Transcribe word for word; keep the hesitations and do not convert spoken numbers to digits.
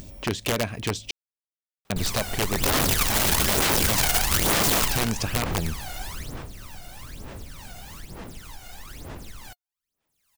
just get a just and to stop coverage. What tends to happen